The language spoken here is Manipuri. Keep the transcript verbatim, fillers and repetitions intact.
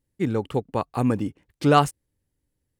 ꯂꯧꯊꯣꯛꯄ ꯑꯃꯗꯤ ꯀ꯭ꯂꯥꯁ